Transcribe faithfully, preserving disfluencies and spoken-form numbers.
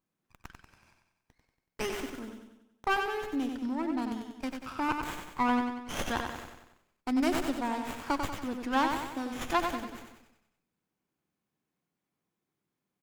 Basically, farmers make more money if crops aren't stressed, and this device helps to address those stressors.